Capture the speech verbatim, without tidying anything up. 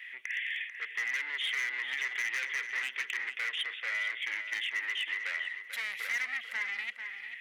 Επομένως, νομίζω ταιριάζει απόλυτα και με τα όσα θα συζητήσουμε μέσα μετά. Και χαίρομαι πολύ